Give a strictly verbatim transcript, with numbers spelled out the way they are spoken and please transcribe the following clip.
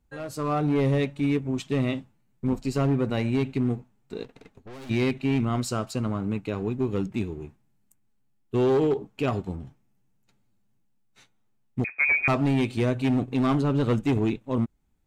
पहला सवाल ये है कि ये पूछते हैं मुफ्ती साहब ही बताइए कि मुफ्त हुआ ये कि इमाम साहब से नमाज में क्या हुई, कोई गलती हो गई तो क्या हुक्म है। मुफ्ती साहब ने ये किया कि इमाम साहब से गलती हुई और